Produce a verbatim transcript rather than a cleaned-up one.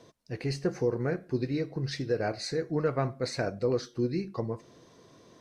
Aquesta forma podria considerar-se un avantpassat de l'estudi com a fotografia.